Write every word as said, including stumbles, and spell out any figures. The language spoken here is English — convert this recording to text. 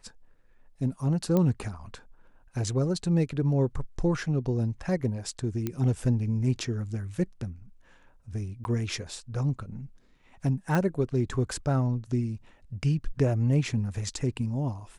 and on its own account, as well as to make it a more proportionable antagonist to the unoffending nature of their victim, the gracious Duncan, and adequately to expound the deep damnation of his taking off,